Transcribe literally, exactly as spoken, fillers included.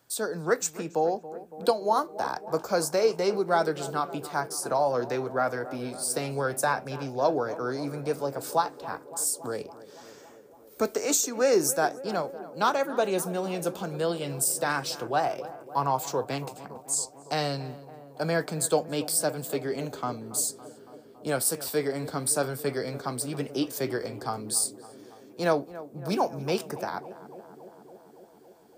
certain rich people don't want that because they, they would rather just not be taxed at all, or they would rather it be staying where it's at, maybe lower it, or even give like a flat tax rate. But the issue is that, you know, not everybody has millions upon millions stashed away on offshore bank accounts. And Americans don't make seven-figure incomes, you know, six-figure incomes, seven-figure incomes, even eight-figure incomes. You know, we don't make that.